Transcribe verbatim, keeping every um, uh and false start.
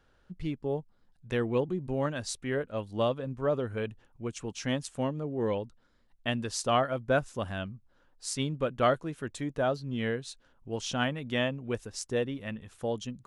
people, there will be born a spirit of love and brotherhood which will transform the world, and the star of Bethlehem, seen but darkly for two thousand years, will shine again with a steady and effulgent